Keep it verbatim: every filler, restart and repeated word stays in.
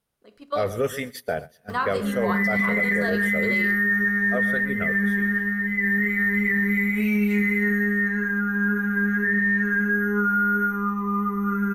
Like people... Els dos instants en què el sol passa la clara salut, els equinoccis.